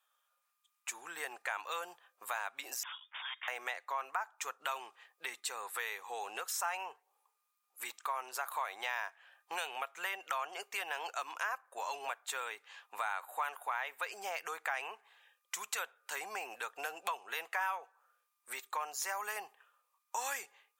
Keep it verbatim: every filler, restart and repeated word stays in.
Chú liền cảm ơn và bịn hai mẹ con bác chuột đồng để trở về hồ nước xanh. Vịt con ra khỏi nhà, ngẩng mặt lên đón những tia nắng ấm áp của ông mặt trời và khoan khoái vẫy nhẹ đôi cánh. Chú chợt thấy mình được nâng bổng lên cao. Vịt con reo lên: "Ôi,